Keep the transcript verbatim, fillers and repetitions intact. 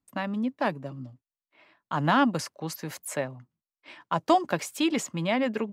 с нами не так давно. Она об искусстве в целом. О том, как стили сменяли друг